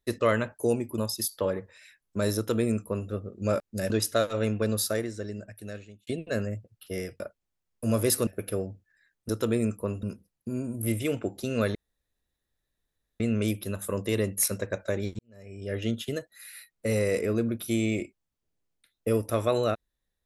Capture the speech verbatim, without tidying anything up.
se torna cômico nossa história. Mas eu também, quando uma, né, eu estava em Buenos Aires, ali na- aqui na Argentina, né? Que é uma vez quando que eu, eu também quando hum, vivi um pouquinho ali meio que na fronteira de Santa Catarina e Argentina, é, eu lembro que eu tava lá